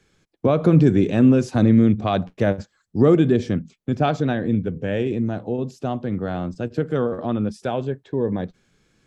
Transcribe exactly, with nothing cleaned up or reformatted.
Welcome to the Endless Honeymoon Podcast, Road Edition. Natasha and I are in the Bay in my old stomping grounds. I took her on a nostalgic tour of my